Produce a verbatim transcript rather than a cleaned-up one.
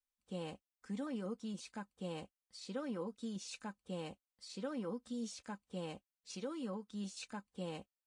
形、黒い大きい四角形、白い大きい四角形、白い大きい四角形、白い大きい四角形、